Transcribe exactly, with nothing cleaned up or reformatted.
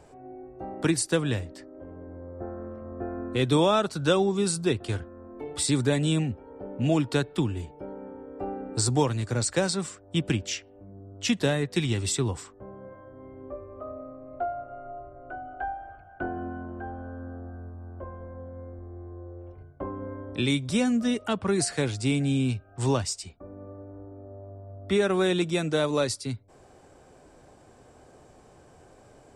представляет. Эдуард Даувис-Деккер, псевдоним Мультатули. Сборник рассказов и притч. Читает Илья Веселов. Легенды о происхождении власти. Первая легенда о власти.